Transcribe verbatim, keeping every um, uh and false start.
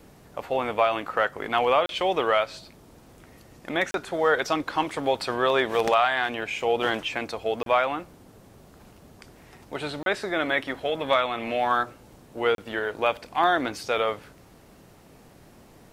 of holding the violin correctly. Now without a shoulder rest, it makes it to where it's uncomfortable to really rely on your shoulder and chin to hold the violin, which is basically going to make you hold the violin more with your left arm instead of